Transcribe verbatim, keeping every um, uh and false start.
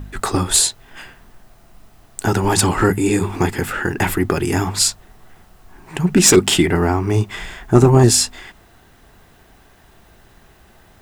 You're close. Otherwise I'll hurt you like I've hurt everybody else. Don't be so cute around me, otherwise...